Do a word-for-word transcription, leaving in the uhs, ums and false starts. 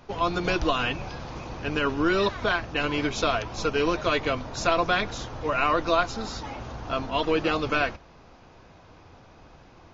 on the midline, and they're real fat down either side. So they look like um, saddlebags or hourglasses um, all the way down the back.